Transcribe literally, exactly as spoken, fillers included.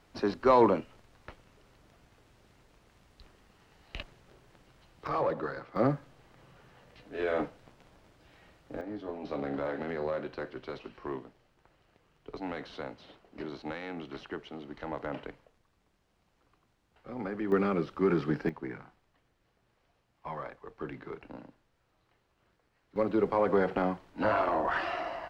It says Golden. Polygraph, huh? Yeah. Yeah, he's holding something back. Maybe a lie detector test would prove it. Doesn't make sense. Gives us names, descriptions, we come up empty. Well, maybe we're not as good as we think we are. All right, we're pretty good. Hmm. You want to do the polygraph now? No.